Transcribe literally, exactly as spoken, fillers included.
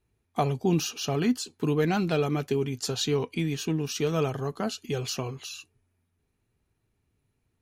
Alguns sòlids provenen de la meteorització i dissolució de les roques i els sòls.